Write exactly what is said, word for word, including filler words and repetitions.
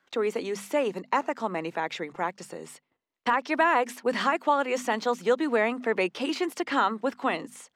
factories that use safe and ethical manufacturing practices. Pack your bags with high-quality essentials you'll be wearing for vacations to come with Quince.